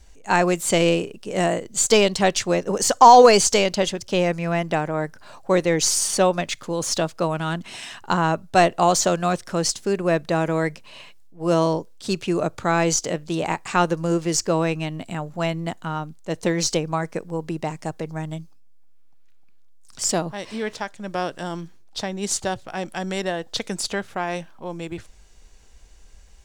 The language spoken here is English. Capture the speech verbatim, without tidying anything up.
I would say uh, stay in touch with, always stay in touch with K M U N dot org, where there's so much cool stuff going on. Uh, but also north coast food web dot org will keep you apprised of the how the move is going and, and when um, the Thursday market will be back up and running. So I, you were talking about um, Chinese stuff. I, I made a chicken stir fry, oh, maybe